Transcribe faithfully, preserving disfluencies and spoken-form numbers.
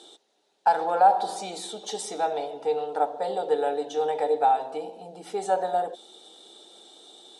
Arruolatosi successivamente in un drappello della Legione Garibaldi in difesa della Repubblica.